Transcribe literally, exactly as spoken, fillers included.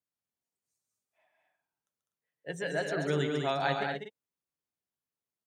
That's a, that's a really tough. I think.